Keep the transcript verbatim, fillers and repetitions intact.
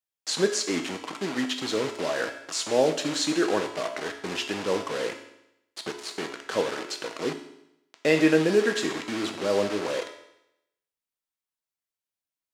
Smith's agent quickly reached his own flyer, a small two-seater ornithopter finished in dull gray, Smith's favorite color, incidentally, and in a minute or two he was well underway.